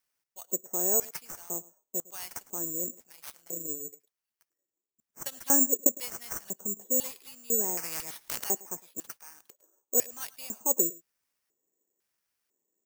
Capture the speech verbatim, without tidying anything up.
what the priorities are, or where to find the information they need. Sometimes it's a business in a completely new area that they're passionate about, or it might be a hobby.